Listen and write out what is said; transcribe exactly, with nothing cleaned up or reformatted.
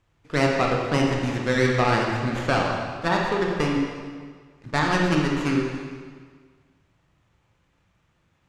grandfather planted these very vines himself. That sort of thing, balancing the two